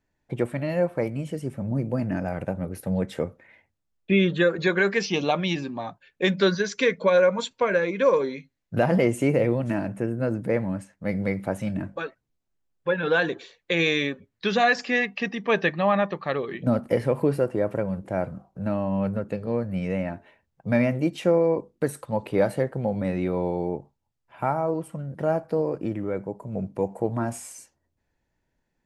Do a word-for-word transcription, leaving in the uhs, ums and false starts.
Que yo fui en enero fue a inicios y fue muy buena, la verdad, me gustó mucho. Sí, yo, yo creo que sí es la misma. Entonces, ¿qué? ¿Cuadramos para ir hoy? Dale, sí, de una, entonces nos vemos, me, me fascina. Vale. Bueno, dale. Eh, ¿tú sabes qué, qué tipo de tecno van a tocar hoy? No, eso justo te iba a preguntar, no, no tengo ni idea. Me habían dicho, pues, como que iba a ser como medio house un rato y luego como un poco más.